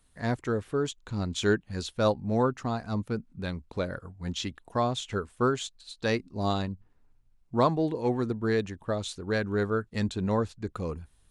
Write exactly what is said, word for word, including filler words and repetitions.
after a first concert, has felt more triumphant than Claire when she crossed her first state line, rumbled over the bridge across the Red River into North Dakota.